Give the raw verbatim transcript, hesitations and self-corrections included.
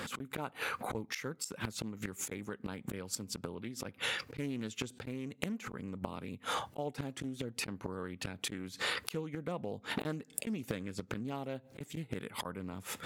So we've got quote shirts that have some of your favorite Night Vale sensibilities, like pain is just pain entering the body. All tattoos are temporary tattoos. Kill your double, and anything is a piñata if you hit it hard enough.